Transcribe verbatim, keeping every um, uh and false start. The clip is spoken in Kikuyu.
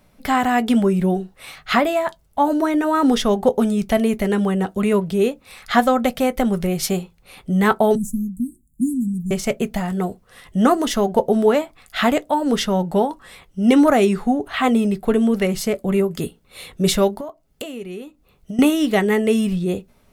karangi mũirũ harĩa o mwena wa mũcongo ũnyitanĩte na mwena ũrĩa ũngĩ hathondekete mũthece na o mũcongo mũthece ĩtano no mũcongo ũmwe harĩ o mũcongo nĩ mũraihu hanini kũrĩ mũthece ũrĩa ũngĩ. Mĩcongo ĩrĩ nĩ igananĩirie